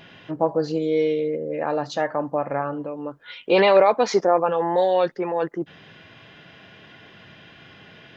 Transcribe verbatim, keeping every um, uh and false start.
un po' così alla cieca, un po' a random. In Europa si trovano molti, molti